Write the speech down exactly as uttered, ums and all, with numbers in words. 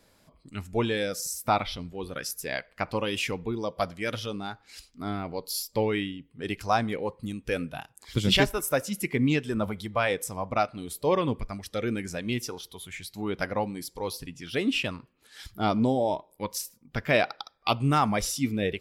в более старшем возрасте, которое еще было подвержено э, вот той рекламе от Nintendo. Слушай, Сейчас ты... эта статистика медленно выгибается в обратную сторону, потому что рынок заметил, что существует огромный спрос среди женщин, э, но вот такая одна массивная реклама